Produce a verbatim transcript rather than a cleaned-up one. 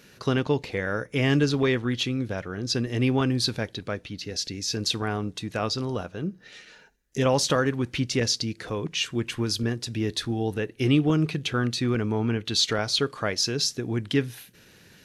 clinical care and as a way of reaching veterans and anyone who's affected by P T S D since around two thousand eleven. It all started with P T S D Coach, which was meant to be a tool that anyone could turn to in a moment of distress or crisis that would give